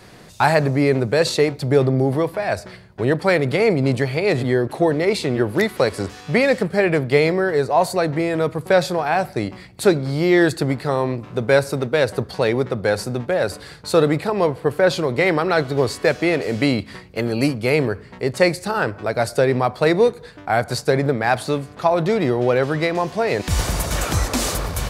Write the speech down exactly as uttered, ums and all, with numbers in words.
I had to be in the best shape to be able to move real fast. When you're playing a game, you need your hands, your coordination, your reflexes. Being a competitive gamer is also like being a professional athlete. It took years to become the best of the best, to play with the best of the best. So to become a professional gamer, I'm not just gonna step in and be an elite gamer. It takes time. Like I study my playbook, I have to study the maps of Call of Duty or whatever game I'm playing.